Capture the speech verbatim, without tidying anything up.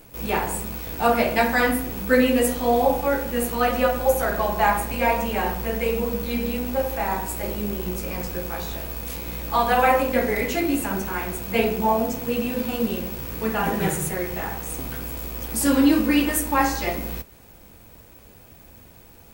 Yes. Okay, now friends, bringing this whole, for, this whole idea full circle back to the idea that they will give you the facts that you need to answer the question. Although I think they're very tricky sometimes, they won't leave you hanging without the necessary facts. So when you read this question,